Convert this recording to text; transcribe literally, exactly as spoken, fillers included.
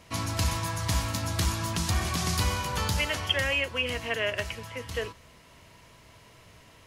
In Australia, we have had a, a consistent